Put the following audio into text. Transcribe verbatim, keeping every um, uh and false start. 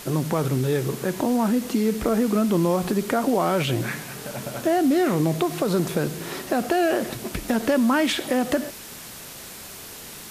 no Quadro Negro, é como a gente ir para Rio Grande do Norte de carruagem. É mesmo, não estou fazendo diferença. É até, é até mais... É até